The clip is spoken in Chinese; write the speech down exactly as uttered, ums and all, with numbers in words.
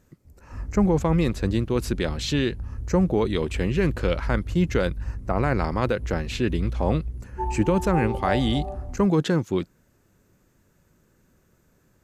中国方面曾经多次表示，中国有权认可和批准达赖喇嘛的转世灵童。许多藏人怀疑中国政府